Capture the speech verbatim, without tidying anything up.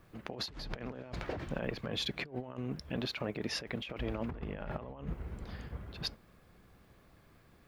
four six have been lit up. Uh, he's managed to kill one and just trying to get his second shot in on the uh, other one. Just